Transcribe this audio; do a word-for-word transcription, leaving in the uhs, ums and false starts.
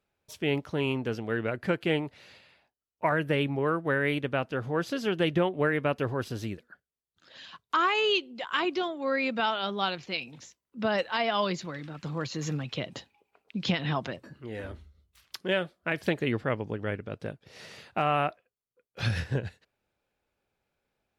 being clean, doesn't worry about cooking. Are they more worried about their horses, or they don't worry about their horses either? I, I don't worry about a lot of things, but I always worry about the horses and my kid. You can't help it. Yeah. Yeah, I think that you're probably right about that. Uh,